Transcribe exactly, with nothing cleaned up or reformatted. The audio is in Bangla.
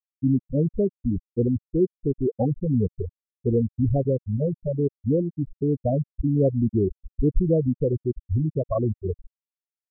তিনি পঞ্চাশটি এবং শেষ থেকে অংশ নিয়েছেন এবং দুই হাজার নয় সালে রিয়েলিটি শো টাইমস প্রিমিয়ার লিগে প্রতিভা বিচারকের ভূমিকা পালন করেছেন।